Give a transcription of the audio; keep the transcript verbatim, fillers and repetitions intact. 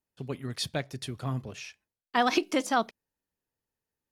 to what you're expected to accomplish. I like to tell